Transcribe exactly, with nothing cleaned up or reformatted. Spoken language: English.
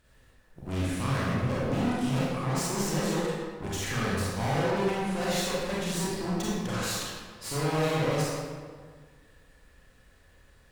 We find that we can't cross this desert, which turns all living flesh that touches it into dust. So I was